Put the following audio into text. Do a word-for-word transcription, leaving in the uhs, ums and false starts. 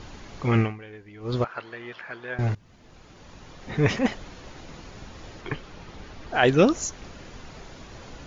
Como en nombre de Dios, bajarle ahí el jale a... ¿Hay dos?